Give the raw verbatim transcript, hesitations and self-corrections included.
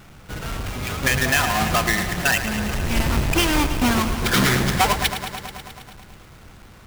Maybe now on top of your tank.